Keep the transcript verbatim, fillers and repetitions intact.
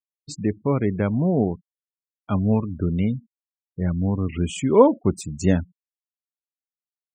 d'efforts et d'amour, amour donné et amour reçu au quotidien.